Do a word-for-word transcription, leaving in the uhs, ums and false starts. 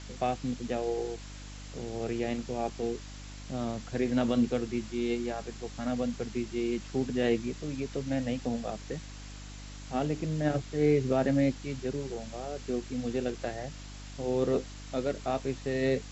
के पास मत जाओ, और या इनको आप अ, खरीदना बंद कर दीजिए, या आप इनको खाना बंद कर दीजिए, ये छूट जाएगी, तो ये तो मैं नहीं कहूँगा आपसे। हाँ, लेकिन मैं आपसे इस बारे में एक चीज़ ज़रूर कहूँगा जो कि मुझे लगता है, और अगर आप इसे